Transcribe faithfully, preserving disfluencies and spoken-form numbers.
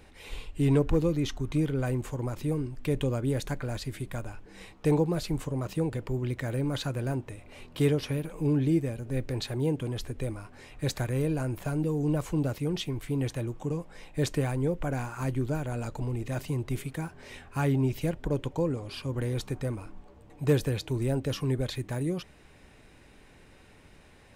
Y no puedo discutir la información que todavía está clasificada. Tengo más información que publicaré más adelante. Quiero ser un líder de pensamiento en este tema. Estaré lanzando una fundación sin fines de lucro este año para ayudar a la comunidad científica a iniciar protocolos sobre este tema. Desde estudiantes universitarios